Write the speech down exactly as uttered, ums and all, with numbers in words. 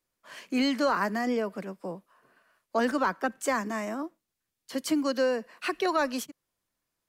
일도 안 하려고 그러고 월급 아깝지 않아요? 저 친구들 학교 가기 싫어